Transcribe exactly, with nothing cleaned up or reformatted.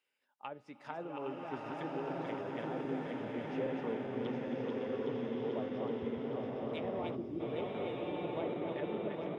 Obviously, Kyler Murray, because he's a little bit like I believe in the general like and like everybody